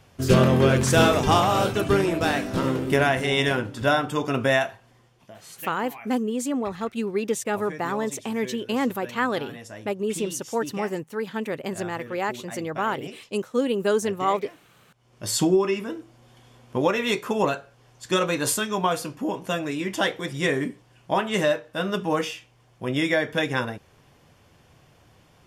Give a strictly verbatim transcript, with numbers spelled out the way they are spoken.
Gotta work so hard to bring him back home. G'day, how you doing? Today I'm talking about... Five, magnesium will help you rediscover balance, energy, and vitality. Magnesium supports more than three hundred enzymatic reactions in your body, including those involved... A sword even? But whatever you call it, it's got to be the single most important thing that you take with you, on your hip, in the bush, when you go pig hunting.